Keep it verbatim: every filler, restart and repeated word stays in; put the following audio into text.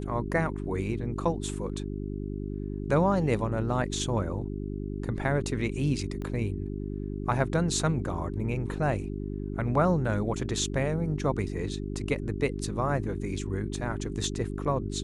are goutweed and coltsfoot. Though I live on a light soil, comparatively easy to clean, I have done some gardening in clay, and well know what a despairing job it is to get the bits of either of these roots out of the stiff clods.